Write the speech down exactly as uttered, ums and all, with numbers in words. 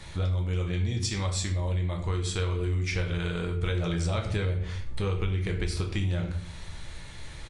za umirovljenicima, svima onima koji su evo do jučer predali zahtjeve, to je otprilike petstotinjak